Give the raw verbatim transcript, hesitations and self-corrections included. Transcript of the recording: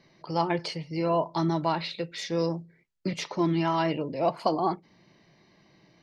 Oklar çiziyor, ana başlık şu, üç konuya ayrılıyor falan.